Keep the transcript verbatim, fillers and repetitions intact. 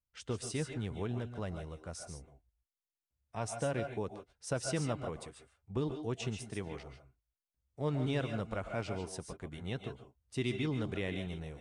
что всех невольно клонило ко сну. А старый кот, совсем напротив, был очень встревожен. Он нервно прохаживался по кабинету, теребил набриолининую